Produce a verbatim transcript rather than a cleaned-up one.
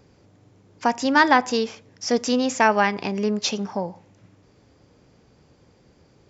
Fatimah Lateef Surtini Sarwan and Lim Cheng Hoe